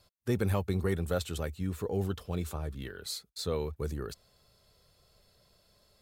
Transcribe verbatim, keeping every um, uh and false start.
They've been helping great investors like you for over twenty-five years. So whether you're a